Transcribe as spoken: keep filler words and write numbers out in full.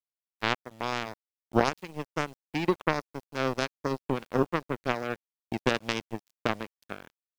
half a mile. Watching his son speed across the snow that close to an open propeller, he said, made his stomach turn.